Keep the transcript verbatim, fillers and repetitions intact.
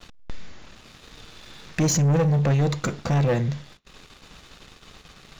Песню Мирона поет Карен.